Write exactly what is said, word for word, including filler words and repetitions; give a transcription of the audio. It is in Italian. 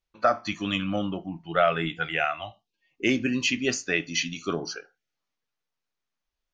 contatti con il mondo culturale italiano e i principi estetici di Croce.